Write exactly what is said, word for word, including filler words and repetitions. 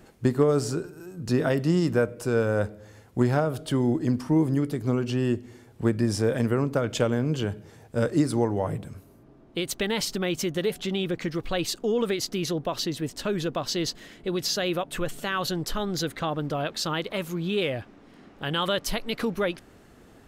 Because the idea that uh, we have to improve new technology with this uh, environmental challenge uh, is worldwide. It's been estimated that if Geneva could replace all of its diesel buses with Tosa buses, it would save up to a thousand tonnes of carbon dioxide every year. Another technical breakthrough